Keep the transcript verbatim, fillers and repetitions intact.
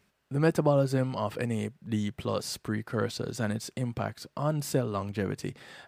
The metabolism of N A D plus precursors and its impact on cell longevity